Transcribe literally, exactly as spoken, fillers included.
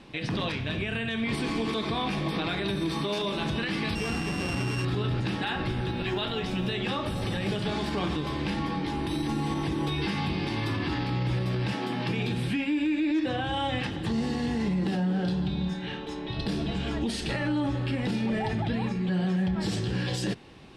Estoy, dani r n music punto com. Ojalá que les gustó las tres canciones que se pude presentar, pero igual lo disfruté yo y ahí nos vemos pronto. Mi vida entera busqué lo que me brindas.